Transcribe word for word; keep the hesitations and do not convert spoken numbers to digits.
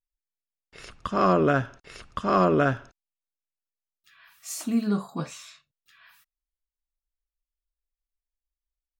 Llqala, llqala. Slilwchwyll.